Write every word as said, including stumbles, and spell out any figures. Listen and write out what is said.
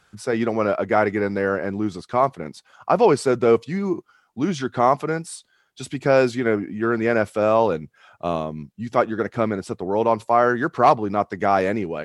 say you don't want a, a guy to get in there and lose his confidence. I've always said, though, if you lose your confidence just because, you know, you're in the N F L and um, you thought you're going to come in and set the world on fire, you're probably not the guy anyway.